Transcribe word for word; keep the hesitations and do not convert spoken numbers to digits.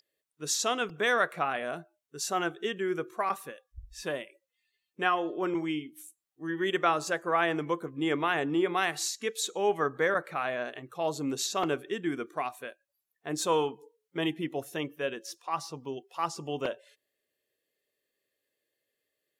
the son of Berechiah, the son of Iddo the prophet, saying. Now, when we, we read about Zechariah in the book of Nehemiah, Nehemiah skips over Berechiah and calls him the son of Iddo the prophet. And so many people think that it's possible, possible that